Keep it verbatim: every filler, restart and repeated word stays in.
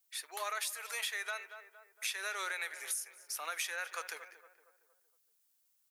İşte bu araştırdığın şeyden bir şeyler öğrenebilirsin. Sana bir şeyler katabilir.